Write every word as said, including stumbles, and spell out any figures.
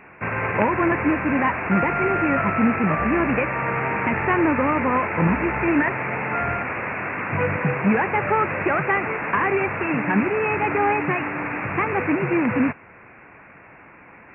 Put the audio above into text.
応募の締め切りはにがつにじゅうはちにち木曜日です。たくさんのご応募をお待ちしています。湯浅工機協賛 アールエスケー ファミリー映画上映会さんがつにじゅういちにち